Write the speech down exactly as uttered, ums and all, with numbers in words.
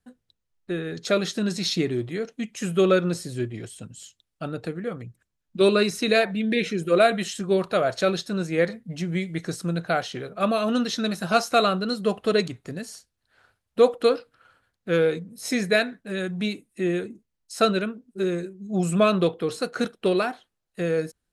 e, çalıştığınız iş yeri ödüyor. üç yüz dolarını siz ödüyorsunuz. Anlatabiliyor muyum? Dolayısıyla bin beş yüz dolar bir sigorta var. Çalıştığınız yer büyük bir kısmını karşılıyor. Ama onun dışında mesela hastalandınız, doktora gittiniz. Doktor e, sizden e, bir e, sanırım e, uzman doktorsa kırk dolar e,